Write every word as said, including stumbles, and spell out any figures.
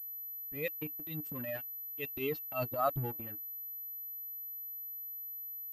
ਫਿਰ ਇੱਕ ਦਿਨ ਸੁਣਿਆ ਕਿ ਦੇਸ਼ ਆਜ਼ਾਦ ਹੋ ਗਿਆ।